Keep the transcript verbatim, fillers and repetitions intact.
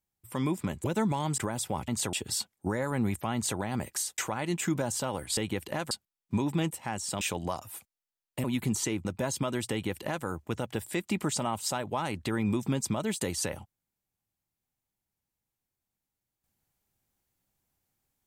From Movement, whether mom's dress watch and searches, rare and refined ceramics, tried and true bestsellers, day gift ever, Movement has some she'll love. And you can save the best Mother's Day gift ever with up to fifty percent off site-wide during Movement's Mother's Day sale.